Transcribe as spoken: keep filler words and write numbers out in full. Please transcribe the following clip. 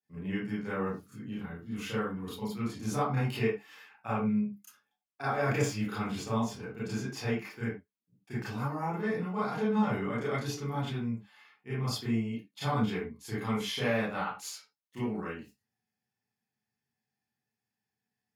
I mean, you, there are, you know, you're sharing the responsibility. Does that make it? Um, I, I guess you kind of just answered it, but does it take the the glamour out of it in a way? I don't know. I, I just imagine it must be challenging to kind of share that glory.